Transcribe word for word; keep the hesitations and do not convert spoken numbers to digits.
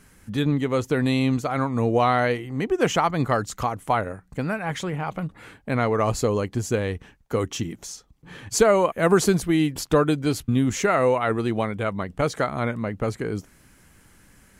didn't give us their names. I don't know why. Maybe their shopping carts caught fire. Can that actually happen? And I would also like to say, go Chiefs. So ever since we started this new show, I really wanted to have Mike Pesca on it. Mike Pesca is